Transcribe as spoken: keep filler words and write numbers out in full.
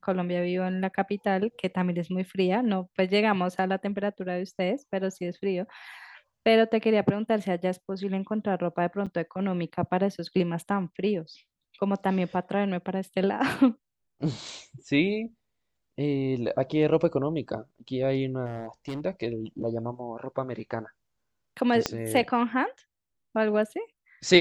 Colombia vivo en la capital, que también es muy fría, no, pues llegamos a la temperatura de ustedes, pero sí es frío. Pero te quería preguntar si allá es posible encontrar ropa de pronto económica para esos climas tan fríos, como también para traerme para este lado. Sí, eh, la- aquí hay ropa económica. Aquí hay unas tiendas que la llamamos ropa americana. Como el Entonces, second hand o algo así. sí,